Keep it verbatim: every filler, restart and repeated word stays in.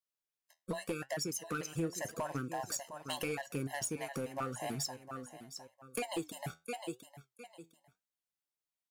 Pukeutuisi pois hiukset korvan taakse, keittiin sinetöi valheensa. Ei ikinä, ei ikinä, ei ikinä.